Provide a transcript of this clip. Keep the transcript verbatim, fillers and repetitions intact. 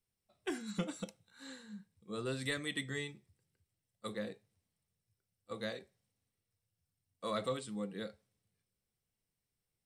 Well, let's get me to green. Okay. Okay. Oh, I posted one, yeah.